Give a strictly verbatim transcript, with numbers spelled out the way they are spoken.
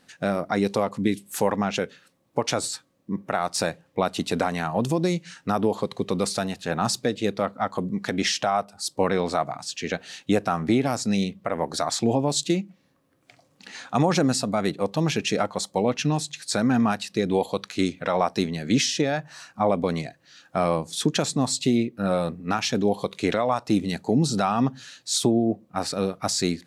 a je to akoby forma, že počas práce platíte dane a odvody, na dôchodku to dostanete naspäť, je to ako keby štát sporil za vás. Čiže je tam výrazný prvok zásluhovosti a môžeme sa baviť o tom, že či ako spoločnosť chceme mať tie dôchodky relatívne vyššie alebo nie. V súčasnosti naše dôchodky relatívne ku mzdám sú asi